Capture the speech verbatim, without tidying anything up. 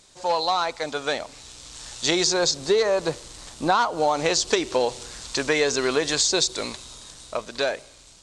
for like unto them. Jesus did not want his people to be as the religious system of the day.